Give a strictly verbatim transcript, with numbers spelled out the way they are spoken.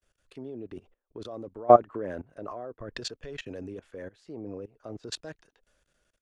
community was on the broad grin, and our participation in the affair seemingly unsuspected.